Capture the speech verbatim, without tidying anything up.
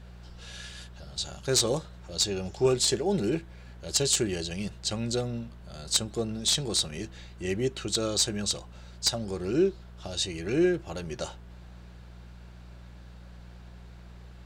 자, 그래서 지금 구월 칠일 오늘 제출 예정인 정정 증권 신고서 및 예비 투자 설명서 참고를 하시기를 바랍니다.